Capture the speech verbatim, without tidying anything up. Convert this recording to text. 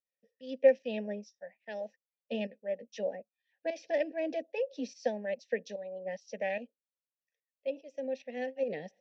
feed their families for health and with joy. Reshma and Brenda, thank you so much for joining us today. Thank you so much for having us.